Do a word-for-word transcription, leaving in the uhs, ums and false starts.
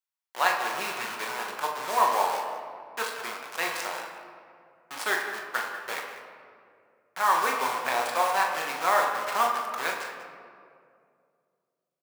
Likely he's been behind a couple more walls, just to be on the safe side. I'm searching for Printer Pig. How are we going past all that many guards and trumpets, Chris?